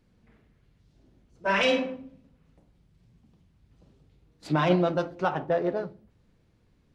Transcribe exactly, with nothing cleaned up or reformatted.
اسماعيل اسماعيل ما بدك تطلع على الدائرة؟